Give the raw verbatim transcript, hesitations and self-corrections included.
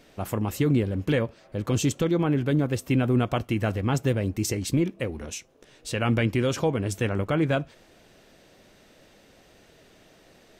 la formación y el empleo, el consistorio manilveño ha destinado una partida de más de veintiséis mil euros. Serán veintidós jóvenes de la localidad